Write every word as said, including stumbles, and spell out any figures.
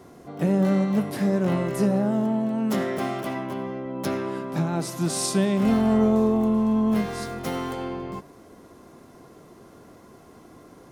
and the pedal down, past the same roads.